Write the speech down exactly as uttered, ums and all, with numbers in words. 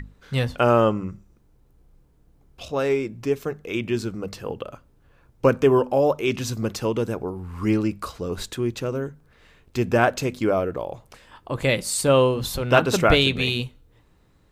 Yes. Um, play different ages of Matilda, but they were all ages of Matilda that were really close to each other. Did that take you out at all? Okay, so so not the baby, me.